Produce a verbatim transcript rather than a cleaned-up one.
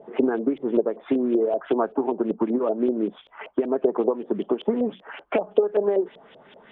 συναντήσεις μεταξύ αξιωματούχων του Υπουργείου Αμήνης για μέτρα οικοδόμησης εμπιστοσύνης, και αυτό ήταν